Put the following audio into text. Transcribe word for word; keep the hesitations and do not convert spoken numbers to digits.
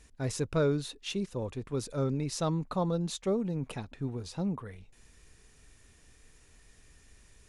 I suppose she thought it was only some common strolling cat who was hungry.